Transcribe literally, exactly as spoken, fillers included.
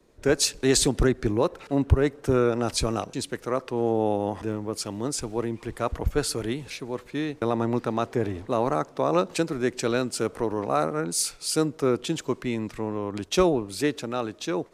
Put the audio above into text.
Este un proiect pilot, un proiect național. Inspectoratul de învățământ se vor implica profesorii și vor fi la mai multă materie. La ora actuală, Centrul de Excelență ProRurales sunt cinci copii într-un liceu, zece în alt liceu.